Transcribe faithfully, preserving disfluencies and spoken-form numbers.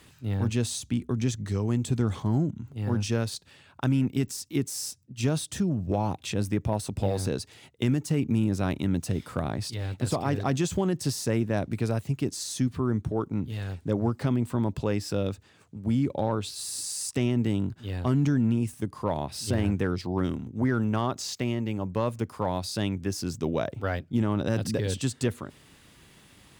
yeah. or just speak, or just go into their home, yeah. or just, I mean, it's it's just to watch, as the Apostle Paul yeah. says, imitate me as I imitate Christ. Yeah, and so I, I just wanted to say that because I think it's super important yeah. that we're coming from a place of we are standing yeah. underneath the cross saying yeah. there's room. We're not standing above the cross saying this is the way. Right. You know, that, that's, that's just different.